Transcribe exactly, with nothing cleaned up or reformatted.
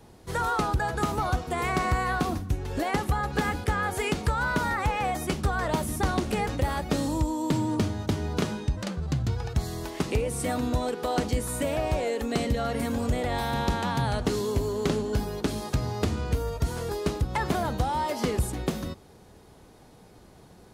Dona do motel, leva pra casa e cola esse coração quebrado. Esse amor pode ser melhor remunerado. É Bruna Borges.